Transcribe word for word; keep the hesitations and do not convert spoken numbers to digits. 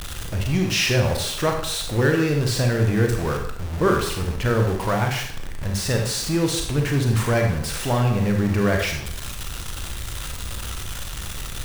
A huge shell struck squarely in the center of the earthwork, burst with a terrible crash, and sent steel splinters and fragments flying in every direction.